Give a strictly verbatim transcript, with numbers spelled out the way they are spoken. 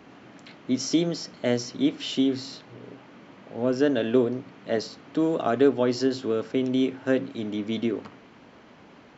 IT seems as if she's wasn't alone as two other voices were faintly heard in the video